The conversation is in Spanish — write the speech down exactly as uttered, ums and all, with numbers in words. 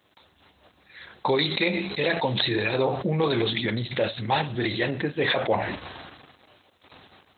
Koike era considerado uno de los guionistas más brillantes de Japón.